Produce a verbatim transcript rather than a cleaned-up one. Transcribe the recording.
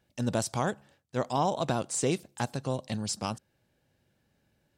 And the best part? They're all about safe, ethical, and responsible.